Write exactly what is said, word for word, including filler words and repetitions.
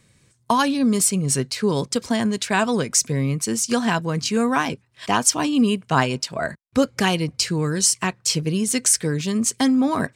All you're missing is a tool to plan the travel experiences you'll have once you arrive. That's why you need Viator. Book guided tours, activities, excursions, and more